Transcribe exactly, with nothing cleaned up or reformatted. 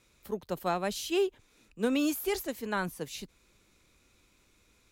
фруктов и овощей, но Министерство финансов считает,